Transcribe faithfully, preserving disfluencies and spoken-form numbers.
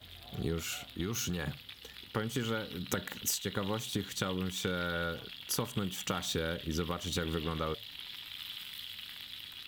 Już, już nie. Powiem ci, że tak z ciekawości chciałbym się cofnąć w czasie i zobaczyć, jak wyglądały